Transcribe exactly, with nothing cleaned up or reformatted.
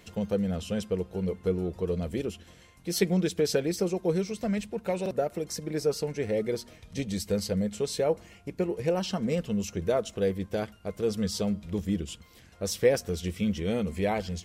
contaminações pelo, pelo coronavírus, que, segundo especialistas, ocorreu justamente por causa da flexibilização de regras de distanciamento social e pelo relaxamento nos cuidados para evitar a transmissão do vírus. As festas de fim de ano, viagens